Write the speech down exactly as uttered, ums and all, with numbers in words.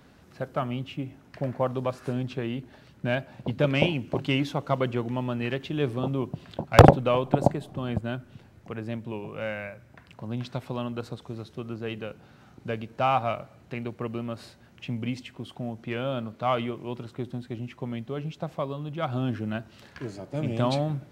Certamente concordo bastante aí, né? E também porque isso acaba de alguma maneira te levando a estudar outras questões, né? Por exemplo, é, quando a gente está falando dessas coisas todas aí da, da guitarra, tendo problemas timbrísticos com o piano, tal, e outras questões que a gente comentou, a gente está falando de arranjo, né? Exatamente. Então,